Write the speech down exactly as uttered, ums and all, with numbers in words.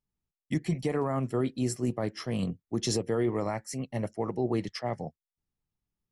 You could get around very easily by train, which is a very relaxing and affordable way to travel.